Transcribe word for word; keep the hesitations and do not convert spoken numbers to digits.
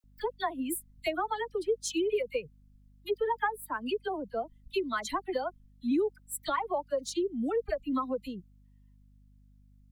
ऐकत नाहीस तेव्हा मला तुझी चीड येते. मी तुला काल सांगितलं होतं की माझ्याकडं ल्यूक स्कायवॉकरची मूळ प्रतिमा होती.